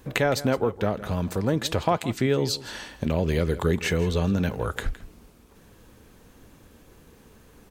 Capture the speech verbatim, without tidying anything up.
podcast network dot com for links to Hockey Feels and all the other great shows on the network.